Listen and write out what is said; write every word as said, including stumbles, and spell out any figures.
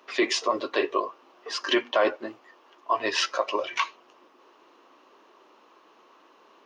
fixed on the table, his grip tightening on his cutlery.